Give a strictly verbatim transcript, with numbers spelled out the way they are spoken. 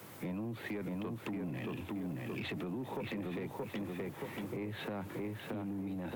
en un cierto, en un túnel, cierto túnel y se produjo, y se produjo en efecto esa, esa iluminación.